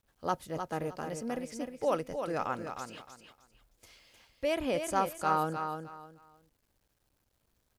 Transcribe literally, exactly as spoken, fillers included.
Lapsille tarjotaan esimerkiksi puolitettuja annoksia. Perheet safkaa on